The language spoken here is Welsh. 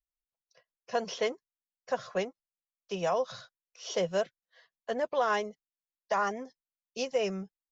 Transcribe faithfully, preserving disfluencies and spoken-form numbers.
Cynllun, cychwyn, diolch, llyfr, yn y blaen, dan, i ddim.